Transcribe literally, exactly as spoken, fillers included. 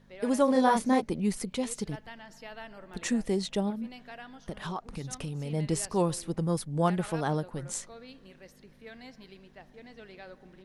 It was only last night that you suggested it. The truth is, John, that Hopkins came in and discoursed with the most wonderful eloquence.